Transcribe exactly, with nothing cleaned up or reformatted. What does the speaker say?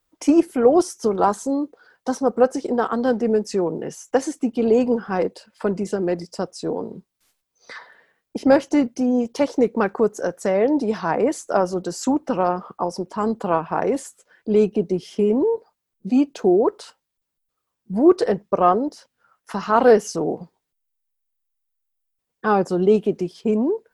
tief loszulassen, dass man plötzlich in einer anderen Dimension ist. Das ist die Gelegenheit von dieser Meditation. Ich möchte die Technik mal kurz erzählen, die heißt, also das Sutra aus dem Tantra heißt, lege dich hin, wie tot, wutentbrannt, verharre so. Also lege dich hin,